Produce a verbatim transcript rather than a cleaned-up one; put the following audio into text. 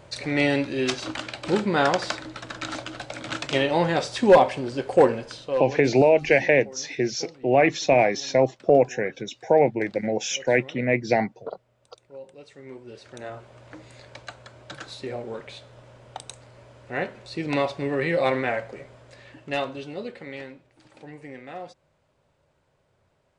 This command is move mouse, and it only has two options, the coordinates. So of his larger heads, his life-size self-portrait is probably the most striking example. Well, let's remove this for now. Let's see how it works. Alright, see the mouse move over here automatically. Now, there's another command for moving the mouse.